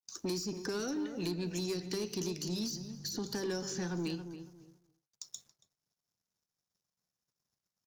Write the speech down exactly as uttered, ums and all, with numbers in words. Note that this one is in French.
Les écoles, les bibliothèques et l'église sont alors fermées.